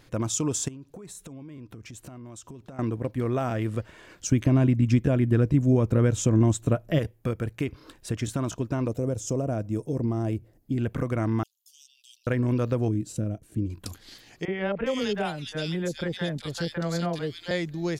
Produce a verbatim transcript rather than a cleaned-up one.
ma solo se in questo momento ci stanno ascoltando proprio live sui canali digitali della tivù attraverso la nostra app, perché se ci stanno ascoltando attraverso la radio ormai il programma sarà in onda da voi, sarà finito. E apriamo le danze al milletrecento sette nove nove sei due